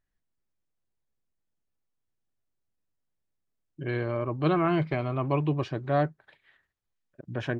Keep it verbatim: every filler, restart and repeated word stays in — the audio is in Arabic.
إيه، ربنا معاك. يعني انا برضو بشجعك،